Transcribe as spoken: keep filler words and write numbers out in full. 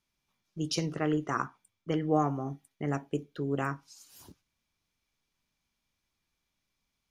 di centralità dell'uomo nella pittura.